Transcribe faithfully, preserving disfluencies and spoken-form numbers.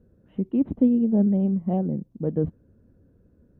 She keeps taking the name Helen, but does